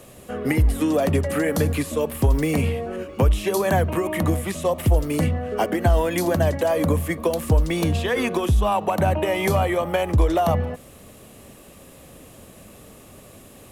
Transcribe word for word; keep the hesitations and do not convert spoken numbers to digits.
Me too, I dey pray make you sup for me. But shey when I broke, you go fit sup for me. I be now only when I die, you go fit come for me. Shey you go swap, but then you and your men go lap.